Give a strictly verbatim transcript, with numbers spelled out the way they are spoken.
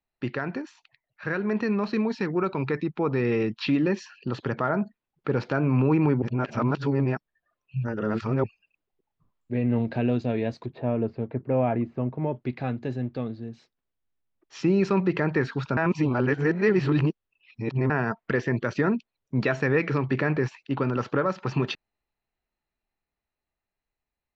picantes. Realmente no soy muy seguro con qué tipo de chiles los preparan, pero están muy, muy buenos. Además, suben a la zona. Ve, nunca los había escuchado, los tengo que probar y son como picantes entonces. Sí, son picantes, justamente. Sí, al de de visual- en una presentación ya se ve que son picantes y cuando las pruebas, pues mucho.